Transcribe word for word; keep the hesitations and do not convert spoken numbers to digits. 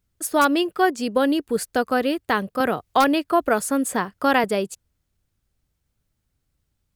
ସ୍ୱାମୀଙ୍କ ଜୀବନୀ ପୁସ୍ତକରେ ତାଙ୍କର ଅନେକ ପ୍ରଶଂସା କରାଯାଇଛି ।